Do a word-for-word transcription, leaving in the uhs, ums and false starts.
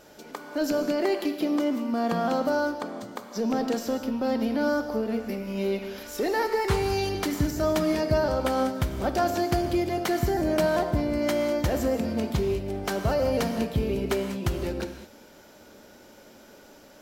Na zo gare ki kin min maraba, zuma ta sokin bani na kurɗin. Sai na gani ki su sauya gaba, mata su ganki duka sun raɗe. Nazari nake a baya ya nake da ni.